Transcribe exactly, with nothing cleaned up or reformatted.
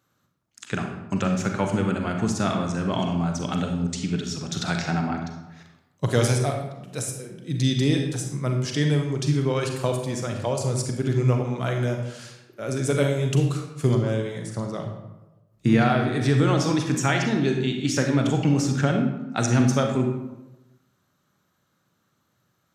Genau. Und dann verkaufen wir bei der MyPoster aber selber auch nochmal so andere Motive. Das ist aber ein total kleiner Markt. Okay, was heißt, das, die Idee, dass man bestehende Motive bei euch kauft, die ist eigentlich raus, sondern es geht wirklich nur noch um eigene, also ihr seid eigentlich eine Druckfirma mehr oder weniger, das kann man sagen. Ja, wir würden uns so nicht bezeichnen. Wir, ich sage immer, drucken musst du können. Also wir haben zwei Produkte.